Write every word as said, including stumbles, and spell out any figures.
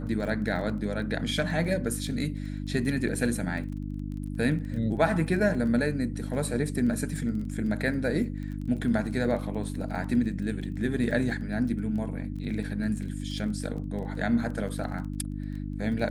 ودي وارجع ودي وارجع، مش عشان حاجه بس عشان ايه، عشان الدنيا تبقى سلسه معايا، فاهم؟ مم. وبعد كده لما الاقي ان انت خلاص عرفت مقاساتي في الم- في المكان ده ايه، ممكن بعد كده بقى خلاص لا اعتمد الدليفري. الدليفري اريح من عندي مليون مره، يعني ايه اللي يخليني انزل في الشمس او الجو يا عم حتى لو ساقعه، فاهم؟ لا